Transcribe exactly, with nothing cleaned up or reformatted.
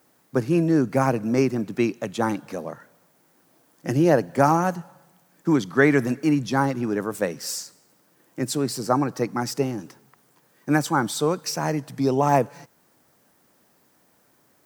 But he knew God had made him to be a giant killer. And he had a God who was greater than any giant he would ever face. And so he says, I'm going to take my stand. And that's why I'm so excited to be alive.